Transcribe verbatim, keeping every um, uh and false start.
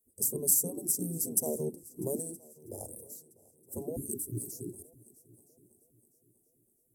is from a sermon series entitled Money Matters. For more information,